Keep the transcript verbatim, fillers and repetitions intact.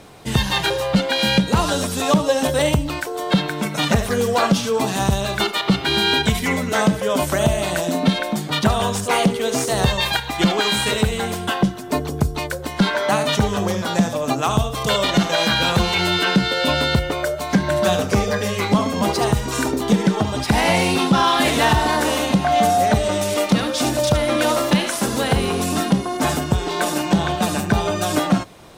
Love is the only thing that everyone should have. If you love your friend just like yourself, you will say that you will never love to let her go. You better give me one more chance, give me one more chance. Hey, my love, hey, don't you turn your face away.